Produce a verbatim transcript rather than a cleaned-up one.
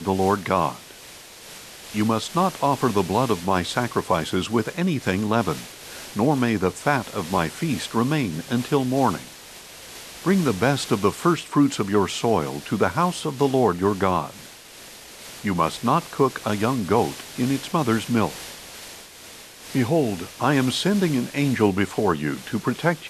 the Lord God. You must not offer the blood of my sacrifices with anything leavened, nor may the fat of my feast remain until morning. Bring the best of the first fruits of your soil to the house of the Lord your God. You must not cook a young goat in its mother's milk. Behold, I am sending an angel before you to protect